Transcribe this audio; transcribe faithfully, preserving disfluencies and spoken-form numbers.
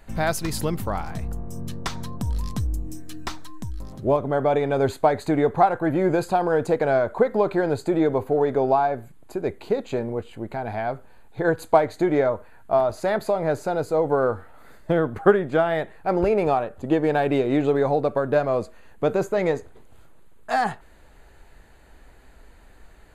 Capacity Slim Fry. Welcome everybody, another Spike Studio product review. This time we're going to take a quick look here in the studio before we go live to the kitchen, which we kind of have here at Spike Studio. Uh, Samsung has sent us over their pretty giant, I'm leaning on it to give you an idea. Usually we hold up our demos, but this thing is, ah,